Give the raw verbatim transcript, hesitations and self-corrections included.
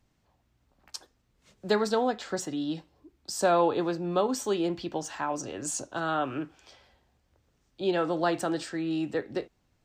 there was no electricity, so it was mostly in people's houses. Um, you know, the lights on the tree, the,